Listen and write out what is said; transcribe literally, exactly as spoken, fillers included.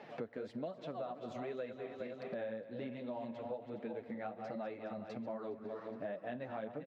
because much of that was really uh, leaning on to what we'll be looking at tonight and tomorrow uh, anyhow. But